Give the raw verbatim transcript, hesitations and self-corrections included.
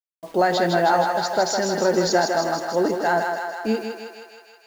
El Pla General està sent revisat en l'actualitat i